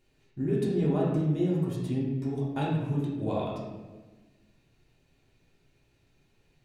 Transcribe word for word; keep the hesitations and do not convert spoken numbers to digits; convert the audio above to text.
Le Tony Award des meilleurs costumes pour Anne Hood Ward.